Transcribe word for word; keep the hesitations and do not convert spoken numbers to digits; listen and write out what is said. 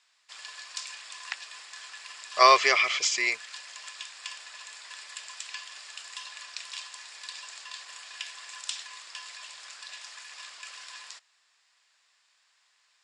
اه فيها حرف السين.